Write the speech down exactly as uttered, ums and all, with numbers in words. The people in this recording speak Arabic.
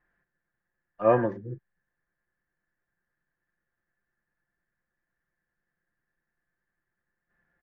اه مظبوط.